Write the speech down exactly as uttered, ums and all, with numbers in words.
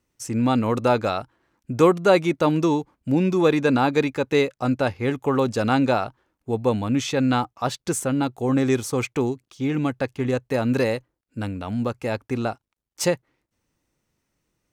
Cinema ನೋಡ್ದಾಗ ದೊಡ್ದಾಗಿ ತಮ್ದು ಮುಂದುವರಿದ ನಾಗರಿಕತೆ ಅಂತ ಹೇಳ್ಕೊಳೋ ಜನಾಂಗ ಒಬ್ಬ ಮನುಷ್ಯನ್ನ ಅಷ್ಟ್ ಸಣ್ಣ ಕೋಣೆಲಿರ್ಸೋಷ್ಟು ಕೀಳ್ಮಟ್ಟಕ್ಕಿಳ್ಯತ್ತೆ ಅಂದ್ರೆ ನಂಗ್ ನಂಬಕ್ಕೇ ಆಗ್ತಿಲ್ಲ, ಛೇ!